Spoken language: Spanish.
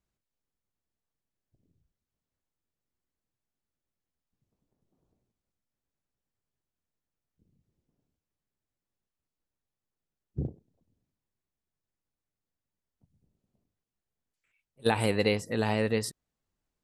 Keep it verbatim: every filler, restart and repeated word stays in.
El ajedrez, el ajedrez